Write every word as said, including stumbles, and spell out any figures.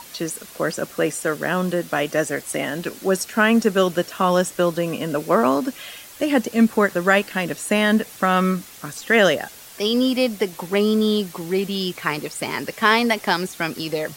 which is, of course, a place surrounded by desert sand, was trying to build the tallest building in the world, they had to import the right kind of sand from Australia. They needed the grainy, gritty kind of sand, the kind that comes from either